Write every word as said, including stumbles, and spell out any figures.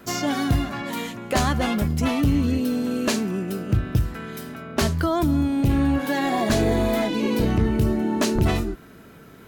Cada matí a Com Ràdio.